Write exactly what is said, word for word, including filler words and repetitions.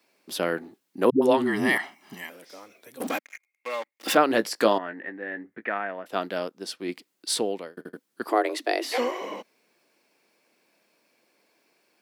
are no longer there. Yeah, they're gone. They go back. Well, the Fountainhead's gone, and then Beguile, I found out this week, sold our recording space.